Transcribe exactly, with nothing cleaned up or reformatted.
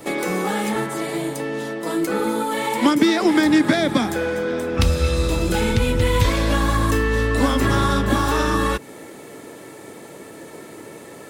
Mwambie umenibeba.